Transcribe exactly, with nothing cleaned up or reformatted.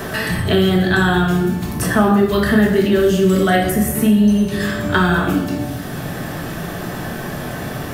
and um, tell me what kind of videos you would like to see. Um,